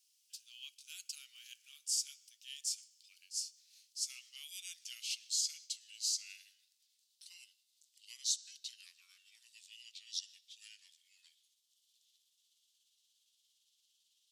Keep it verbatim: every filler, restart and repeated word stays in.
though up to that time I had not set the gates in place, Sanballat and Geshem sent to me, saying, Come, let us meet together in one of the villages in the plain of Ono.